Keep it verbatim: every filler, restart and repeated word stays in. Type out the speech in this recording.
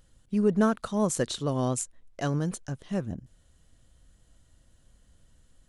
You would not call such laws elements of heaven.